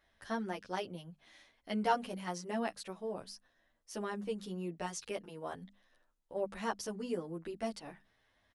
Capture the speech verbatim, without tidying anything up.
come like lightning, and Duncan has no extra horse, so I'm thinking you'd best get me one, or perhaps a wheel would be better."